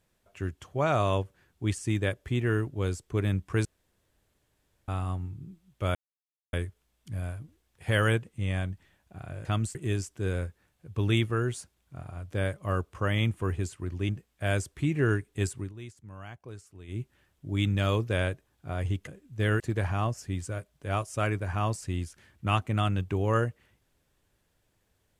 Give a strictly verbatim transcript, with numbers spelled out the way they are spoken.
Chapter twelve, we see that Peter was put in prison um, by uh, Herod, and uh, comes is the believers uh, that are praying for his release. As Peter is released miraculously, we know that uh, he there to the house. He's at the outside of the house. He's knocking on the door.